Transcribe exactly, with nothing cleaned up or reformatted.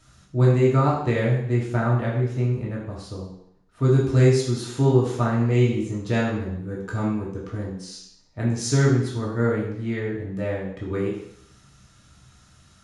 When they got there, they found everything in a bustle, for the place was full of fine ladies and gentlemen who had come with the prince, and the servants were hurrying here and there to wait